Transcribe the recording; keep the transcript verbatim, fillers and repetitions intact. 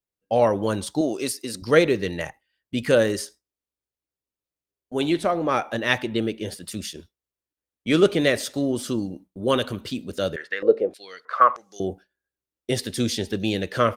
are one school. It's, it's greater than that, because when you're talking about an academic institution, you're looking at schools who want to compete with others. They're looking for comparable institutions to be in the conference